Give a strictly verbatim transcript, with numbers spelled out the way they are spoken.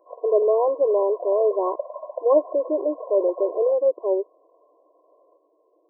and demands a man carry that more frequently quoted than any other post